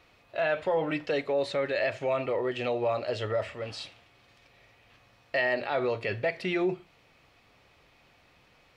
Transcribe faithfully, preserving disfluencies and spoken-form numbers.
Uh, probably take also the F one, the original one, as a reference. And I will get back to you.